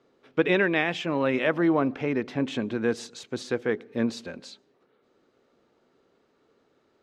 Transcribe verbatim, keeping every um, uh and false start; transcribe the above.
But internationally, everyone paid attention to this specific instance.